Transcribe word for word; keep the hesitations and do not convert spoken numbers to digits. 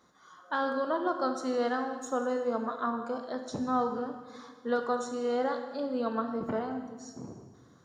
Algunos lo consideran un solo idioma, aunque Snowden lo considera idiomas diferentes.